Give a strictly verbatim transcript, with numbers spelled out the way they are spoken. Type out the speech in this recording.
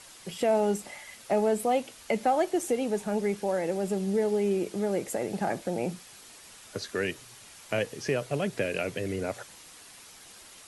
shows. It was like, it felt like the city was hungry for it. It was a really, really exciting time for me. That's great. I see. I, I like that. I, I mean, I've